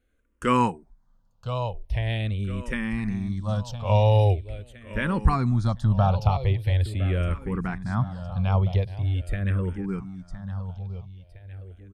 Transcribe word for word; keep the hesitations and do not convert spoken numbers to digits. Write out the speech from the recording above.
Go. Go. Tanny. Go. Tanny. Let's go. Let's go. Tannehill probably moves up to about a top eight fantasy uh, quarterback now. And now we get the Tannehill Julio.